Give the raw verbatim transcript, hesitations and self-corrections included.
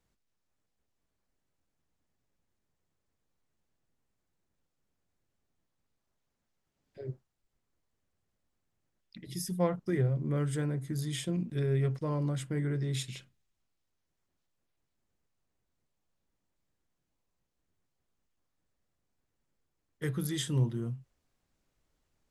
İkisi farklı ya. Merge and acquisition e, yapılan anlaşmaya göre değişir. Acquisition oluyor.